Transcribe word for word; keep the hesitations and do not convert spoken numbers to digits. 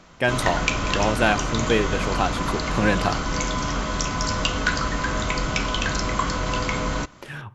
干草，然后再烘焙的手法去做烹饪它。